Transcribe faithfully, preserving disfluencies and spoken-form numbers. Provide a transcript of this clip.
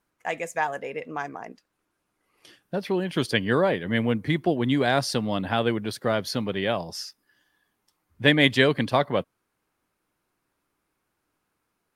I guess, validate it in my mind. That's really interesting. You're right. I mean, when people, when you ask someone how they would describe somebody else, they may joke and talk about